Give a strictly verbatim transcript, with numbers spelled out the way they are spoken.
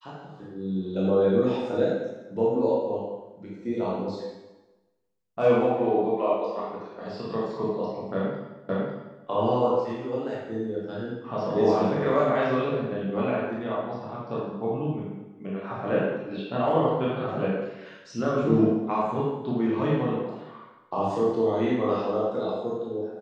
حتى في ال لمّا بيعملوا حفلات بابلو أقوى بكتير على المسرح. ايوه، بابلو بابلو على المسرح بت- بتحسه ترافيس سكوت اصلا، فاهم؟ فاهم. آه، تلاقيه بيولّع الدنيا فاهم، حصل. وعلى كاريزما فكره كده. بقى انا عايز اقول لك ان اللي بيولع الدنيا على المسرح اكتر من بابلو من من الحفلات. انا عمري ما كنت بحب الحفلات، بس اللي انا إمم. بشوفه عفروتو بيهايبر المسرح. عفروتو رهيب، أنا حضرت العفروتو